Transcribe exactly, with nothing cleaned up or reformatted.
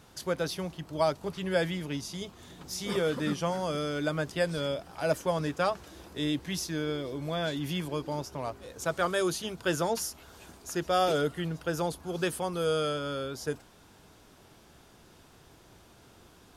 Exploitation qui pourra continuer à vivre ici si euh, des gens euh, la maintiennent euh, à la fois en état et puissent euh, au moins y vivre pendant ce temps-là. Ça permet aussi une présence, c'est pas euh, qu'une présence pour défendre euh, cette